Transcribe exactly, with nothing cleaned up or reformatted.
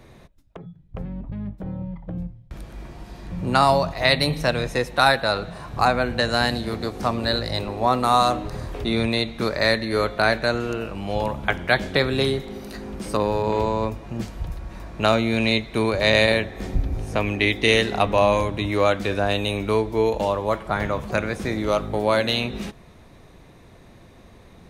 Now adding services title. I will design YouTube thumbnail in one hour. You need to add your title more attractively. So now you need to add some detail about you are designing logo or what kind of services you are providing.